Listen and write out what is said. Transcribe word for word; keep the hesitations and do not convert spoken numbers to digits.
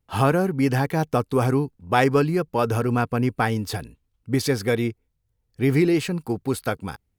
Horror विधाका तत्त्वहरू बाइबलीय पदहरूमा पनि पाइन्छन्, विशेष गरी रिभिलेसनको पुस्तकमा।